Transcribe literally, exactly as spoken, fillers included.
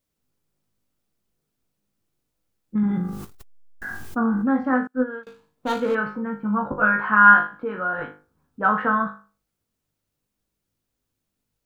嗯，嗯，那下次佳姐有新的情况，或者她这个疗伤